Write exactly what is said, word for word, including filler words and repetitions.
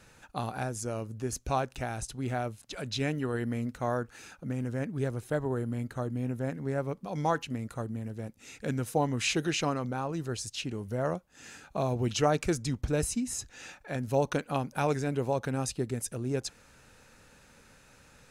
Uh, as of this podcast, we have a January main card, a main event. We have a February main card main event. And we have a, a March main card main event in the form of Sugar Sean O'Malley versus Chito Vera, uh, with Dricus du Plessis and Volkan, um, Alexander Volkanovski against Elias.